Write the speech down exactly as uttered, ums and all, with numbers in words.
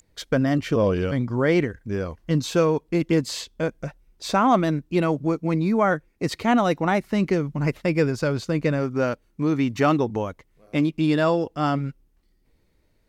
exponentially, oh, yeah. even greater. Yeah. And so it, it's uh, Solomon. You know, w- when you are, it's kind of like when I think of when I think of this, I was thinking of the movie Jungle Book, wow. and you know, um,